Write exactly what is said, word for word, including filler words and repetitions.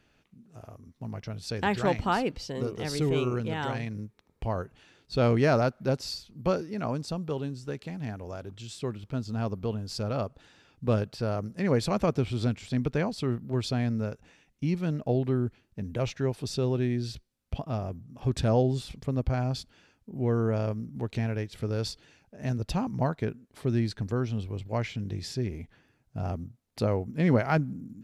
um, what am I trying to say? The Actual drains, pipes and the, the everything. sewer and yeah. the drain part. So yeah, that that's, but you know, in some buildings they can handle that. It just sort of depends on how the building is set up. But um, anyway, so I thought this was interesting, but they also were saying that even older industrial facilities, uh, hotels from the past were, um, were candidates for this. And the top market for these conversions was Washington, D C. Um, so anyway, I,